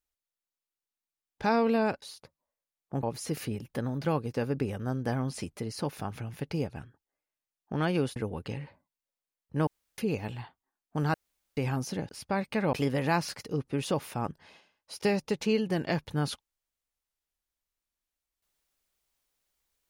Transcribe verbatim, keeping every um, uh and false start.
Paula öst. Hon gav sig filten hon dragit över benen där hon sitter i soffan framför tvn. Hon har just Roger. Något fel. Hon hade i hans röst. Sparkar och kliver raskt upp ur soffan. Stöter till den öppna sk-